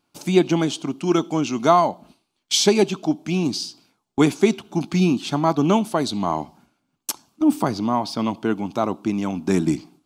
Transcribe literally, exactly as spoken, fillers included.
desafia de uma estrutura conjugal cheia de cupins. O efeito cupim, chamado não faz mal. Não faz mal se eu não perguntar a opinião dele.